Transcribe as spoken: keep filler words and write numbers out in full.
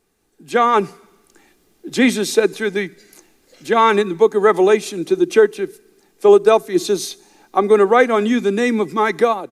John, Jesus said through the, John in the book of Revelation to the church of Philadelphia, says, I'm going to write on you the name of my God.